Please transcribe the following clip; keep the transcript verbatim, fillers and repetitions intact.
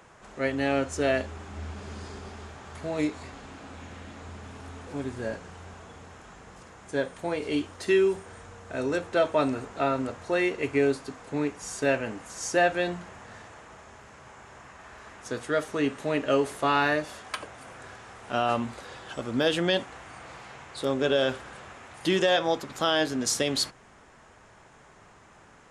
Right now it's at point, what is that? It's at point eight two. I lift up on the on the plate, it goes to point seven seven. So it's roughly point oh five um, of a measurement. So I'm gonna do that multiple times in the same spot.